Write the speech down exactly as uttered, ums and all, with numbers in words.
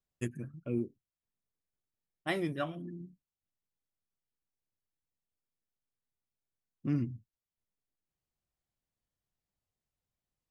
Ừ, anh thì đóng. Ừ.